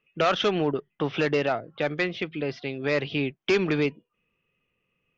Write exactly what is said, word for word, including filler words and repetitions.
Darsow moved to Florida Championship Wrestling where he teamed with